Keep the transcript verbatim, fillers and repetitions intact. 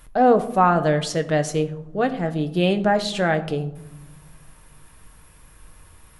"Oh, father," said Bessie, "what have ye gained by striking?"